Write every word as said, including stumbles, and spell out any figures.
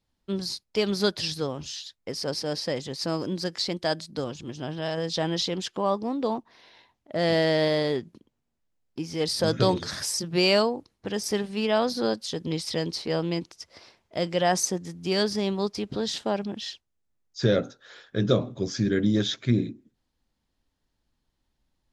Temos, temos outros dons, é só, só- ou seja, são-nos acrescentados dons, mas nós já, já nascemos com algum dom. Ah, dizer só dom que Ok. recebeu para servir aos outros, administrando fielmente a graça de Deus em múltiplas formas. Certo. Então, considerarias que